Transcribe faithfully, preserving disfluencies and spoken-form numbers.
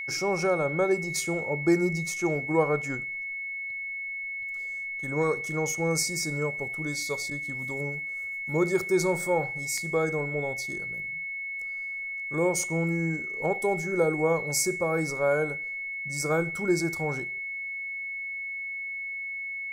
changea la malédiction en bénédiction. Gloire à Dieu. Qu'il en soit ainsi, Seigneur, pour tous les sorciers qui voudront maudire tes enfants, ici-bas et dans le monde entier. Amen. Lorsqu'on eut entendu la loi, on sépara Israël, d'Israël tous les étrangers.